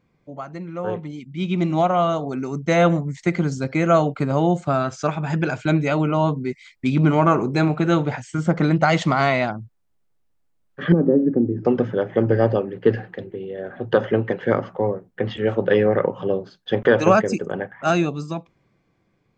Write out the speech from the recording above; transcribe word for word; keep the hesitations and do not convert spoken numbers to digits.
وبعدين اللي هو بي... بيجي من ورا واللي قدام وبيفتكر الذاكرة وكده هو. فالصراحة بحب الأفلام دي أوي، اللي هو بي... بيجيب من ورا لقدام وكده وبيحسسك اللي أنت عايش معاه يعني. أحمد عز كان بيستنطف الأفلام بتاعته قبل كده، كان بيحط أفلام كان فيها أفكار، ما كانش بياخد أي ورق وخلاص، عشان كده الأفلام كانت دلوقتي بتبقى ناجحة. أيوه بالظبط.